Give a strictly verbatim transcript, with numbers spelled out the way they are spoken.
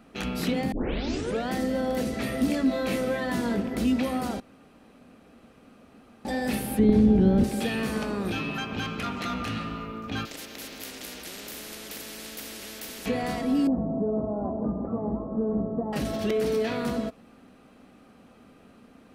Single sound. That he saw that play on.